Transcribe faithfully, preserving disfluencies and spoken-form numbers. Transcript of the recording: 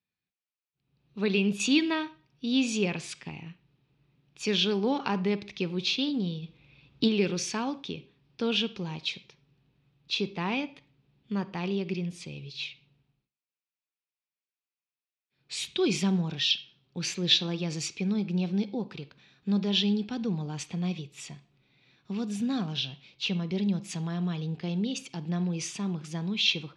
Валентина Езерская. Тяжело адептке в учении или русалки тоже плачут. Читает Наталья Гринцевич. «Стой, заморыш!» — услышала я за спиной гневный окрик, но даже и не подумала остановиться. Вот знала же, чем обернется моя маленькая месть одному из самых заносчивых